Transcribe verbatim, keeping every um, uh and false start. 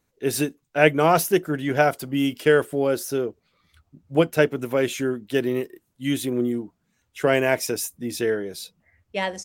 is it agnostic, or do you have to be careful as to what type of device you're getting using when you try and access these areas? Yeah, the